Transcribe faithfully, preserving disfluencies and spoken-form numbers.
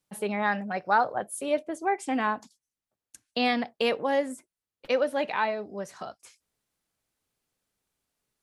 messing around. I'm like, well, let's see if this works or not. And it was, it was like I was hooked.